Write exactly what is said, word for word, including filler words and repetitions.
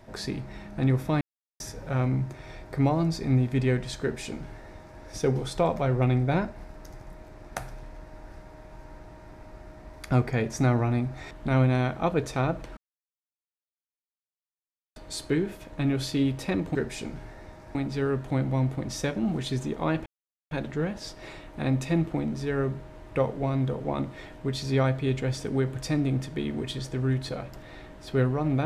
and you'll find um, commands in the video description. So we'll start by running that. Okay, it's now running. Now in our other tab, spoof, and you'll see ten point zero point one point seven, which is the iPad address, and ten point zero dot one dot one, which is the I P address that we're pretending to be, which is the router. So we'll run that.